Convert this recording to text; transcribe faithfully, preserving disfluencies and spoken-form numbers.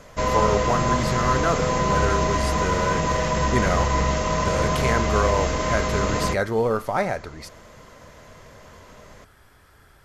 for one reason or another, whether it was the, you know, the cam girl had to reschedule or if I had to reschedule.